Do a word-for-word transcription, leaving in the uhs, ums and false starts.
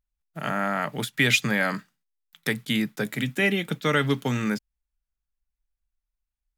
э, успешные какие-то критерии, которые выполнены.